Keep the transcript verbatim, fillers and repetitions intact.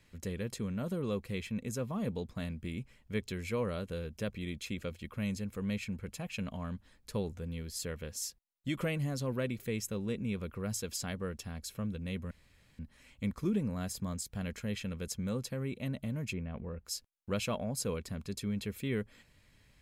Data to another location is a viable plan B, Viktor Zhora, the deputy chief of Ukraine's information protection arm, told the news service. Ukraine has already faced a litany of aggressive cyber attacks from the neighboring, including last month's penetration of its military and energy networks. Russia also attempted to interfere